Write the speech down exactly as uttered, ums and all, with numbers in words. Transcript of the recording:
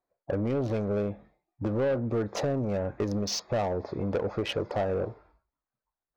Amusingly, the word Britannia is misspelled in the official title.